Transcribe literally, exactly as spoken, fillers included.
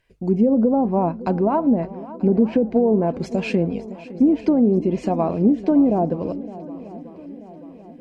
Гудела голова, а главное, на душе полное опустошение. Ничто не интересовало, ничто не радовало.